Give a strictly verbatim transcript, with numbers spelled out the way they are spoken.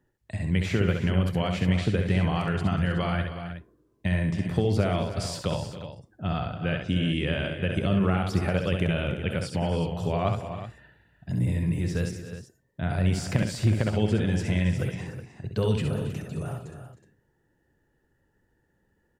and make sure like no one's watching, make sure that damn otter is not nearby. And he pulls out a skull uh, that he uh, that he unwraps. He had it like in a like a small little cloth, and then he says, uh, and he's kind of he kind of holds it in his hand. He's like, "I told you I would get you out."